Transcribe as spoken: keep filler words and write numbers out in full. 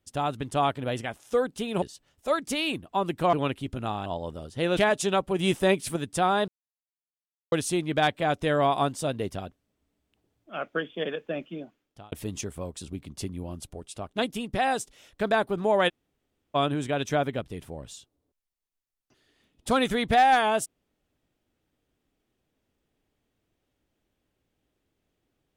As Todd's been talking about, he's got thirteen, thirteen on the card. We want to keep an eye on all of those. Hey, let's catching up with you. Thanks for the time. Look forward to seeing you back out there on Sunday, Todd. I appreciate it. Thank you. Todd Fincher, folks, as we continue on Sports Talk. nineteen past. Come back with more right on Who's Got a Traffic Update for us. twenty-three past.